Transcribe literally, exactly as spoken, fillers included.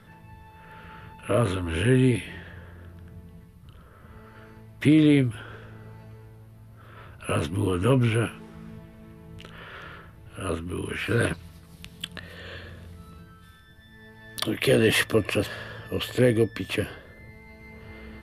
Razem żyli, pili, raz było dobrze, raz było źle. Kiedyś podczas ostrego picia